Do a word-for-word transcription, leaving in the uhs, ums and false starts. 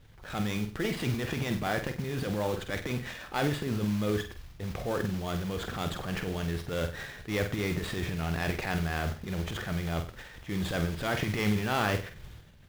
coming, pretty significant biotech news that we're all expecting. Obviously, the most important one, the most consequential one, is the, the F D A decision on aducanumab, you know, which is coming up June seventh. So actually, Damien and I